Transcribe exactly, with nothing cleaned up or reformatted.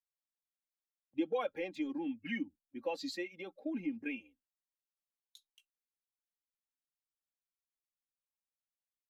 The boy paint him room blue because he say it dey cool him brain.